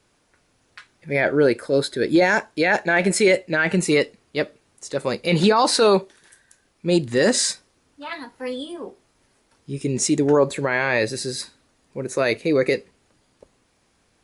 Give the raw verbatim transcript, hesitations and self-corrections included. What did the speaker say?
If I got really close to it. Yeah, yeah, now I can see it. Now I can see it. Yep, it's definitely... And he also made this. Yeah, for you. You can see the world through my eyes. This is what it's like. Hey, Wicket.